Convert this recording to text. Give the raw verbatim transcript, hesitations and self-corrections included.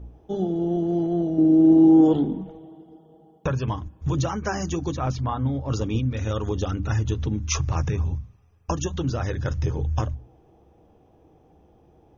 तर्जुमा, वो जानता है जो कुछ आसमानों और जमीन में है, और वो जानता है जो तुम छुपाते हो और जो तुम जाहिर करते हो, और